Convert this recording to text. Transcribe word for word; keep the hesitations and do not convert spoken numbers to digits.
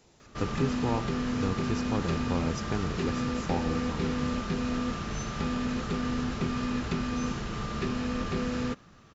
The police called the police called them, but I spent like less than four hours on it.